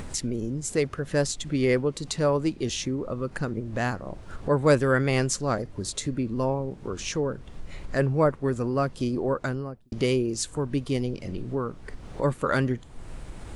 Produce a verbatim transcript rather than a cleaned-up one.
This means they profess to be able to tell the issue of a coming battle, or whether a man's life was to be long or short, and what were the lucky or unlucky days for beginning any work, or for under